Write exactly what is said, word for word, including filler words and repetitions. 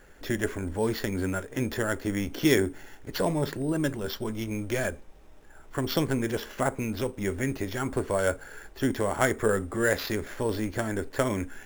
two different voicings and that interactive E Q, it's almost limitless what you can get. From something that just fattens up your vintage amplifier through to a hyper aggressive fuzzy kind of tone,